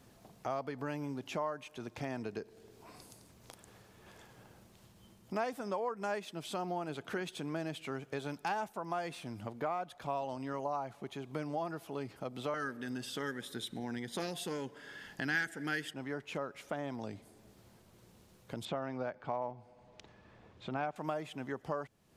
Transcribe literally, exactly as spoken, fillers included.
I'll be bringing the charge to the candidate. Nathan, the ordination of someone as a Christian minister is an affirmation of God's call on your life, which has been wonderfully observed in this service this morning. It's also an affirmation of your church family concerning that call. It's an affirmation of your personal